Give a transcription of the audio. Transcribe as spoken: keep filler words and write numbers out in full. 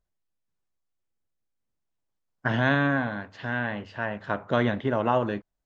อ่าใช่ใช่ครับก็อย่างที่เราเล่าเลย